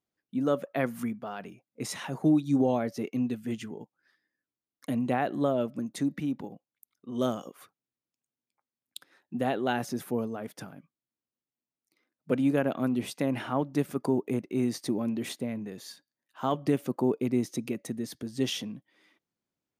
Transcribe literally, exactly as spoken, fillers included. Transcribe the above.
You love everybody. It's who you are as an individual. And that love, when two people love, that lasts for a lifetime. But you got to understand how difficult it is to understand this, how difficult it is to get to this position.